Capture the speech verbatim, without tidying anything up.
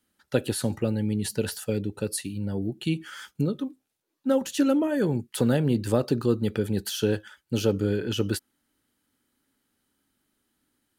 Takie są plany Ministerstwa Edukacji i Nauki. No to nauczyciele mają co najmniej dwa tygodnie, pewnie trzy, żeby, żeby